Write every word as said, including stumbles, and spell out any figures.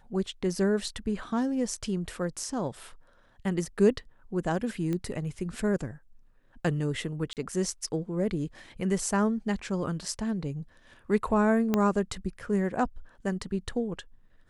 which deserves to be highly esteemed for itself, and is good without a view to anything further, a notion which exists already in the sound natural understanding, requiring rather to be cleared up than to be taught,